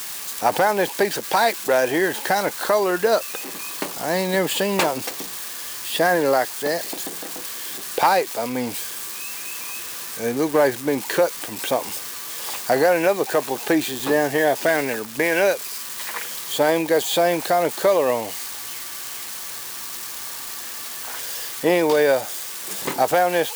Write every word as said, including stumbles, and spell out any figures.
I found this piece of pipe right here. It's kind of colored up. I ain't never seen nothing shiny like that. Pipe, I mean, it looks like it's been cut from something. I got another couple of pieces down here I found that are bent up. Same, got the same kind of color on them. Anyway, uh, I found this